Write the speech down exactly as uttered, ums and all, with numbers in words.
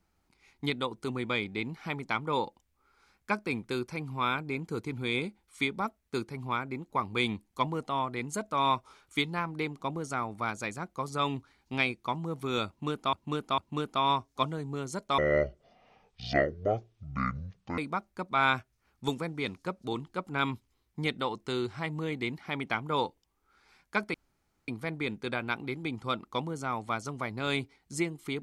nhiệt độ từ mười bảy đến hai mươi tám độ. Các tỉnh từ Thanh Hóa đến Thừa Thiên Huế, phía Bắc từ Thanh Hóa đến Quảng Bình có mưa to đến rất to, phía Nam đêm có mưa rào và rải rác có dông, ngày có mưa vừa, mưa to, mưa to, mưa to, có nơi mưa rất to. Gió Bắc đến Tây Bắc cấp ba, vùng ven biển cấp bốn, cấp năm, nhiệt độ từ hai mươi đến hai mươi tám độ. Các tỉnh ven biển từ Đà Nẵng đến Bình Thuận có mưa rào và dông vài nơi, riêng phía